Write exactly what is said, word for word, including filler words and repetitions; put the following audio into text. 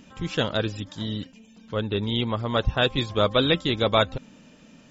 tushen arziki, wanda ni Muhammad Hafiz Baballe ke gabata.